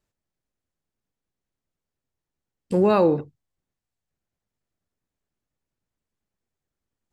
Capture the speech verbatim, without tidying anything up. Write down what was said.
Waouh.